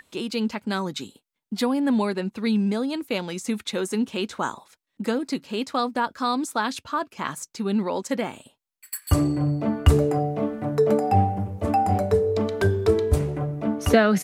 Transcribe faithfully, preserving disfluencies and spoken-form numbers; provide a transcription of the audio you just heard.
engaging technology. Join the more than three million families who've chosen K twelve. Go to K twelve dot com slash podcast to enroll today. So